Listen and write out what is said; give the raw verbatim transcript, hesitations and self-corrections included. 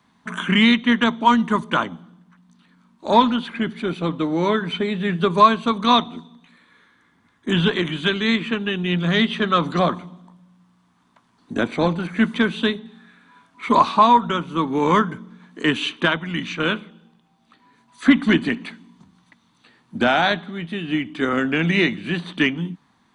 created a point of time. All the scriptures of the world says it's the voice of God. It's the exhalation and inhalation of God. That's all the scriptures say. So how does the word establisher fit with it? That which is eternally existing